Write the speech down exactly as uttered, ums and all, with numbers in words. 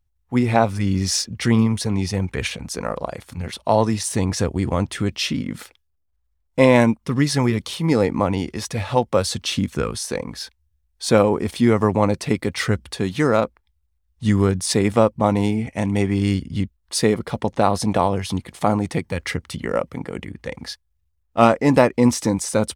we have these dreams and these ambitions in our life, and there's all these things that we want to achieve. And the reason we accumulate money is to help us achieve those things. So if you ever want to take a trip to Europe, you would save up money and maybe you'd save a couple thousand dollars and you could finally take that trip to Europe and go do things. Uh, in that instance, that's